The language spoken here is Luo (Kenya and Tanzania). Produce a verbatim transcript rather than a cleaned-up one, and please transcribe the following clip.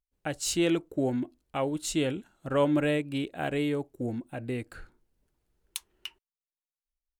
achiel kuom auchiel romre gi ariyo kuom adek.